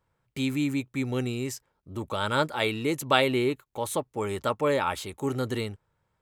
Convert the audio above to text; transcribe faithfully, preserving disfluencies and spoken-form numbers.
TV विकपी मनीस दुकानांत आयिल्लेच बायलेक कसो पळयता पळय आशेकूर नदरेन.